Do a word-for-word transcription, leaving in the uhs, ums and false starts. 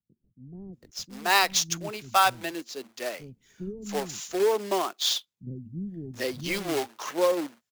It's max twenty-five minutes a day for four months that you will grow